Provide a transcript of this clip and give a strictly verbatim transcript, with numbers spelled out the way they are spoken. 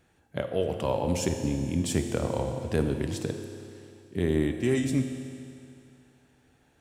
af ordre, omsætning, indtægter og dermed velstand. Det har isen